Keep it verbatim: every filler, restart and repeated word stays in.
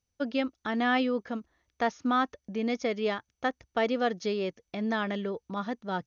ആരോഗ്യം അനായൂഖം തസ്മാത് ദിനചര്യ തത് പരിവർജ്ജയേത് എന്നാണല്ലോ മഹദ് വാക്യം.